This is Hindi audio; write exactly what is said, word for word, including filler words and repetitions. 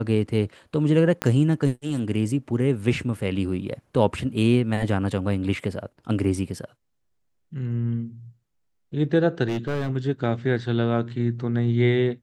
गए थे। तो मुझे लग रहा है कहीं ना कहीं अंग्रेज़ी पूरे विश्व में फैली हुई है। तो ऑप्शन ए मैं जाना चाहूँगा, इंग्लिश के साथ, अंग्रेज़ी के साथ। हम्म ये तेरा तरीका है, मुझे काफी अच्छा लगा कि तूने ये